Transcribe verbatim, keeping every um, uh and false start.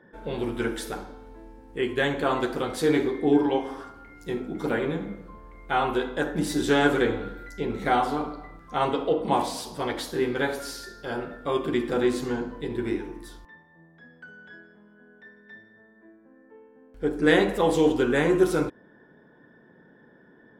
onder druk staan. Ik denk aan de krankzinnige oorlog in Oekraïne, aan de etnische zuivering in Gaza, aan de opmars van extreem rechts en autoritarisme in de wereld. Het lijkt alsof de leiders en